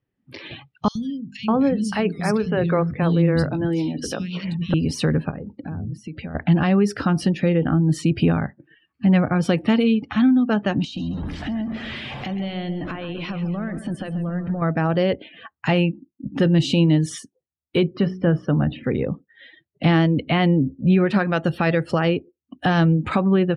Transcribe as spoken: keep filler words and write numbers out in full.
All the, I, I was a Girl Scout leader a million years ago. He certified uh, with C P R, and I always concentrated on the C P R. I never. I was like, that aid, I don't know about that machine. And then I have learned, since I've learned more about it, I the machine is, it just does so much for you. And and you were talking about the fight or flight. Um, probably the